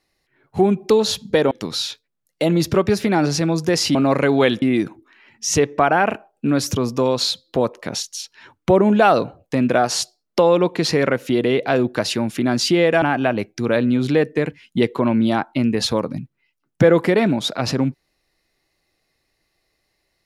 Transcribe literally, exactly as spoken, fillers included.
Juntos, pero juntos. En Mis Propias Finanzas hemos decidido no revuelto, separar nuestros dos podcasts. Por un lado, tendrás todo lo que se refiere a educación financiera, la lectura del newsletter y economía en desorden. Pero queremos hacer un